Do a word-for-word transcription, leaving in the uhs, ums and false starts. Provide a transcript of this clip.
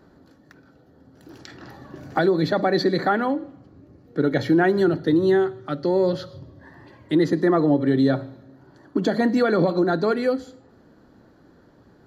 Algo que ya parece lejano, pero que hace un año nos tenía a todos en ese tema como prioridad. Mucha gente iba a los vacunatorios